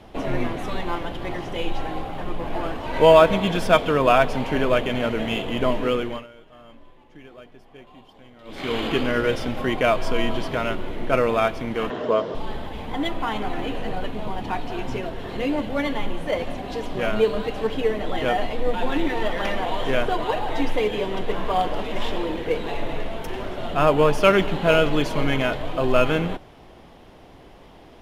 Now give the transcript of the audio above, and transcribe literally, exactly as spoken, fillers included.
So we're going to swimming on a much bigger stage than ever before. Well, I think you just have to relax and treat it like any other meet. You don't really want to um, treat it like this big, huge thing, or else you'll get nervous and freak out. So you just kind of got to relax and go with the flow. And then finally, I know that people want to talk to you too. I know you were born in ninety-six, which is yeah. when the Olympics were here in Atlanta, yeah. and you were born here in Atlanta. Yeah. So when would you say the Olympic bug officially bit you? Uh, well, I started competitively swimming at eleven.